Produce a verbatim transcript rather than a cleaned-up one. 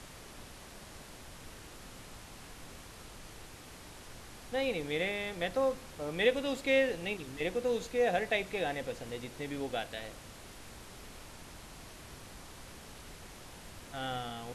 नहीं नहीं, मेरे मैं तो मेरे को तो उसके नहीं नहीं मेरे को तो उसके हर टाइप के गाने पसंद है जितने भी वो गाता है। हाँ